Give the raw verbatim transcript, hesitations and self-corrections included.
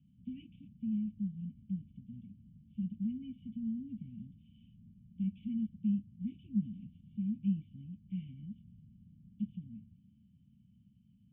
I trust the air for one everybody, so that when they're sitting on the ground, they cannot be recognised so easily as a fly.